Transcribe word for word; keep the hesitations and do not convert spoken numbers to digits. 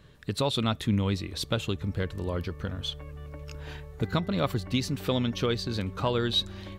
It's also not too noisy, especially compared to the larger printers. The company offers decent filament choices and colors,